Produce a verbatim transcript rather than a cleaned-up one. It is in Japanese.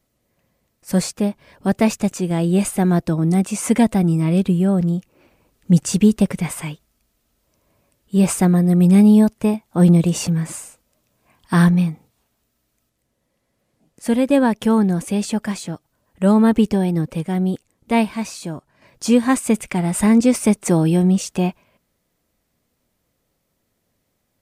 そして私たちがイエス様と同じ姿になれるように導いてください。イエス様の皆によってお祈りします。アーメン。それでは今日の聖書箇所、ローマ人への手紙だいはち章じゅうはち節からさんじゅっ節をお読みして、